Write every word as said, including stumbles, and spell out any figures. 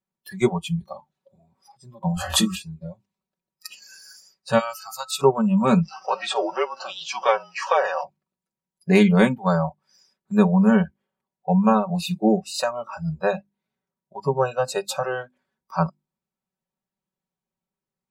되게 멋집니다. 오, 사진도 너무 잘 찍으시는데요. 자, 사사칠오 번님은 어디서 오늘부터 이 주간 휴가예요. 내일 여행도 가요. 근데 오늘 엄마 모시고 시장을 가는데 오토바이가 제 차를 반,